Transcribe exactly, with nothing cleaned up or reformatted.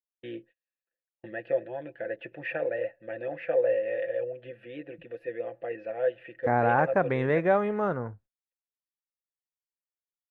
E como é que é o nome, cara? É tipo um chalé, mas não é um chalé, é, é um de vidro que você vê uma paisagem, fica bem na Caraca, bem natureza. legal, hein, mano?